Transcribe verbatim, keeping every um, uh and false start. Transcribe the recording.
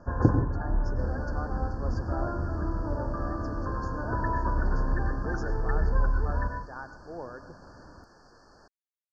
Sometimes they are talking to us about all kinds of things. For more information, you can visit boswell flood dot org.